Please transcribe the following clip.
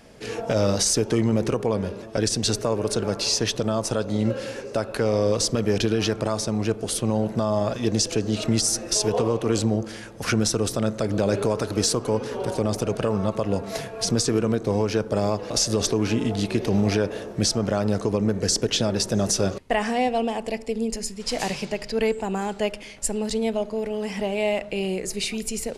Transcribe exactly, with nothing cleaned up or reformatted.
světovými metropolemi. A když jsem se stal v roce dva tisíce čtrnáct radním, tak jsme věřili, že Praha se může posunout na jedny z předních míst světového turismu. Ovšem, se dostane tak daleko a tak vysoko, tak to nás tedy opravdu nenapadlo. Jsme si vědomi toho, že Praha si zaslouží i díky tomu, že my jsme bráni jako velmi bezpečná destinace. Praha je velmi atraktivní, co se týče architektury, památek. Samozřejmě velkou roli hraje i zvyšující se